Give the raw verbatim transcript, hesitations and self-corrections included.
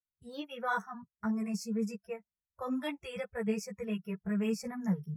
ഈ വിവാഹം അങ്ങനെ ശിവജിക്ക് കൊങ്കൺ തീരപ്രദേശത്തിലേക്ക് പ്രവേശനം നൽകി.